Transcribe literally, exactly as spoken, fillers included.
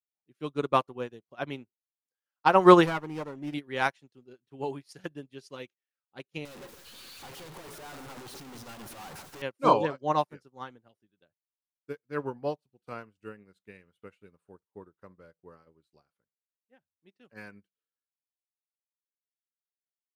You feel good about the way they play. I mean, I don't really have any other immediate reaction to the to what we've said than just like I can't. I can't quite fathom how this team is nine and five. They had, no, they had one offensive yeah. lineman healthy today. There were multiple times during this game, especially in the fourth quarter comeback, where I was laughing. Yeah, me too. And